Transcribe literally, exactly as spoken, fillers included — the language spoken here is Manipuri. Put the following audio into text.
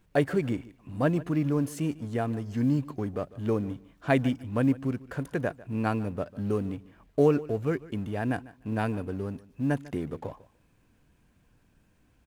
ꯑꯩꯈꯣꯏꯒꯤ ꯃꯅꯤꯄꯨꯔꯤ ꯂꯣꯟꯁꯤ ꯌꯥꯝꯅ ꯌꯨꯅꯤꯛ ꯑꯣꯏꯕ ꯂꯣꯟꯅꯤ ꯍꯥꯏꯗꯤ ꯃꯅꯤꯄꯨꯔ ꯈꯛꯇꯗ ꯉꯥꯡꯅꯕ ꯂꯣꯟꯅꯤ ꯑꯣꯜ ꯑꯣꯚꯔ ꯏꯟꯗꯤꯌꯥꯅ ꯉꯥꯡꯅꯕ ꯂꯣꯟ ꯅꯠꯇꯦꯕꯀꯣ꯫